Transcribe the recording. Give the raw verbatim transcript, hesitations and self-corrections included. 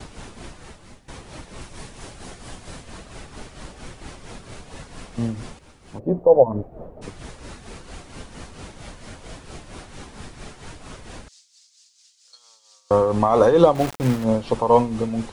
مم. أكيد طبعا. مع العيلة ممكن شطرنج، ممكن